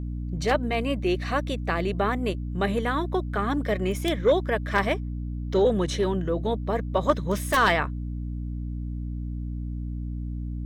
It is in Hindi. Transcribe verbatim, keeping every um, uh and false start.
जब मैंने देखा कि तालिबान ने महिलाओं को काम करने से रोक रखा है, तो मुझे उन लोगों पर बहुत गुस्सा आया।